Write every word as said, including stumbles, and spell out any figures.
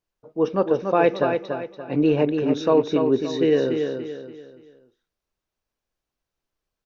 was not was a not fighter, a fighter, and he had and consulted he had with seers.